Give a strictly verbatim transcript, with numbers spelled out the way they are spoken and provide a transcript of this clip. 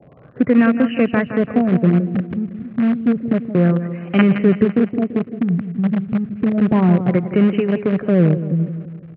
He could now go straight back to the plane again, past Smithfield, and into a busy place of peace, and by at a dingy-looking clothes.